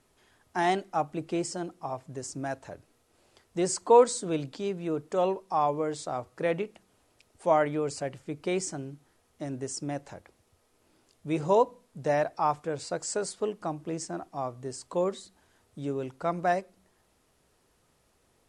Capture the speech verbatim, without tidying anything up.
and application of this method. This course will give you twelve hours of credit for your certification in this method. We hope that after successful completion of this course, you will come back